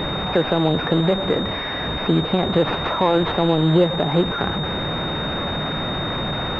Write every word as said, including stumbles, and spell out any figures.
so someone's convicted. So you can't just charge someone with a hate crime.